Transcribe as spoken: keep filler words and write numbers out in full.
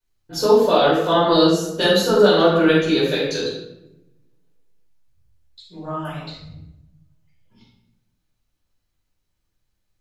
So far, farmers themselves are not directly affected.